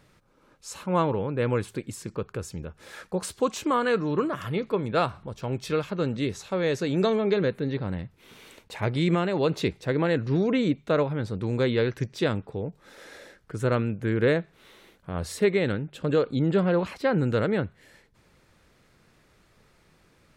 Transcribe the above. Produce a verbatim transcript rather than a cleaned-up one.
상황으로 내몰릴 수도 있을 것 같습니다. 꼭 스포츠만의 룰은 아닐 겁니다. 뭐 정치를 하든지 사회에서 인간관계를 맺든지 간에 자기만의 원칙, 자기만의 룰이 있다고 하면서 누군가의 이야기를 듣지 않고 그 사람들의 세계에는 전혀 인정하려고 하지 않는다면